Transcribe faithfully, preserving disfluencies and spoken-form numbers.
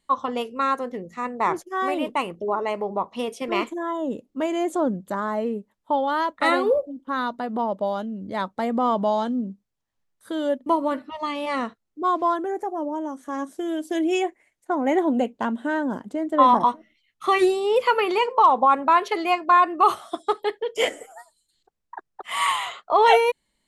พอเขาเล็กมากจนถึงขั้นแบบไม่ใช่ไม่ได้แต่งตัวอะไรบ่งบอกเพศใช่ไหมไม่ใช่ไม่ได้สนใจเพราะว่าประเด็เอ้านคือพาไปบ่อบอลอยากไปบ่อบอลคือบอกบอลคืออะไรอ่ะบ่อบอลไม่รู้จักบ่อบอลเหรอคะคือคือที่ของเล่นของเด็กตามห้างอ่ะที่มันจะเป็นแบบอ๋ออ๋อเฮ้ยทำไมเรียกบ่อบอลบ้านฉันเรียกบ้านบอลโอ้ย